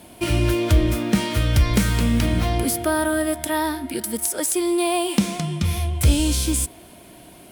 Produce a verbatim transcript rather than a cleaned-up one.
Пусть порой ветра бьют в лицо сильней, ты ищи